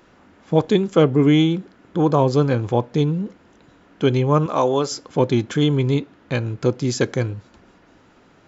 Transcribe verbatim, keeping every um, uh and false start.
fourteen February two thousand fourteen, twenty one hours forty three minutes and thirty Seconds.